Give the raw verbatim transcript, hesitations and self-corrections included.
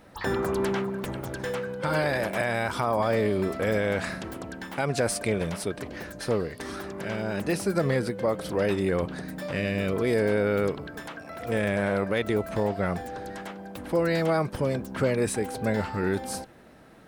Hi, uh, how are you? Uh, I'm just kidding, sorry. Uh, this is the Music Box Radio. Uh, we are a radio program, forty-one point two six megahertz.